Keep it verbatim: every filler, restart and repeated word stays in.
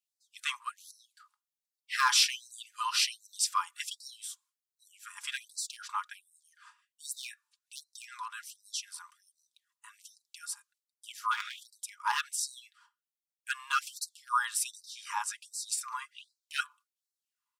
一定会rico. Hashing e Welshing faz definitivo. Evidente que não tem e a lot of information is important, and he does it. He's really to. I haven't seen enough of Secure to see that he has it consistently, but